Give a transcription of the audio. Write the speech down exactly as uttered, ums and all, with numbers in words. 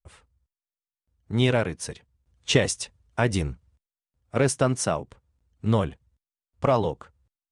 Нейрорыцарь. Часть один. Рестанцауп. ноль. Пролог.